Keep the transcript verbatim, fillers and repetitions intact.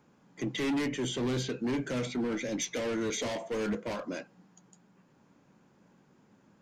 continued to solicit new customers and started a software department.